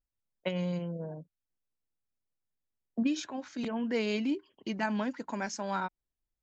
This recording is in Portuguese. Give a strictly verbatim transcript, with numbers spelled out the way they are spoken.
É, desconfiam dele e da mãe, porque começam a